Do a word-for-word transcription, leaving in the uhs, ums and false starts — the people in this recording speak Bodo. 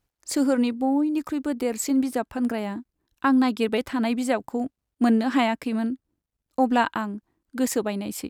सोहोरनि बयनिख्रुइबो देरसिन बिजाब फानग्राया आं नागिरबाय थानाय बिजाबखौ मोन्नो हायाखैमोन, अब्ला आं गोसो बायनायसै।